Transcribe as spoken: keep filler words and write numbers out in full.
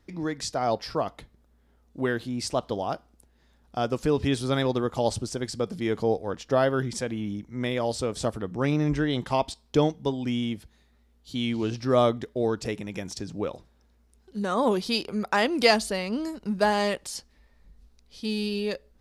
big rig style truck where he slept a lot. Uh, though Filipides was unable to recall specifics about the vehicle or its driver, he said he may also have suffered a brain injury, and cops don't believe he was drugged or taken against his will. No, he. I'm guessing that he